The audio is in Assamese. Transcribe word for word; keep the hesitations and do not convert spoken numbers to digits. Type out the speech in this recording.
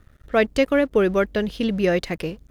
প্ৰত্যেকৰে পৰিৱৰ্তনশীল ব্যয় থাকে।